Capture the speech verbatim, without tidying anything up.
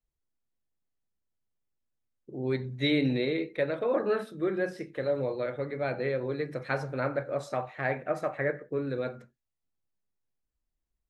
والدي ان ايه كان اخوه نفس بيقول نفس الكلام. والله اخوه جه بعد ايه بيقول لي انت تحاسب من عندك اصعب حاجه، اصعب حاجات في كل ماده.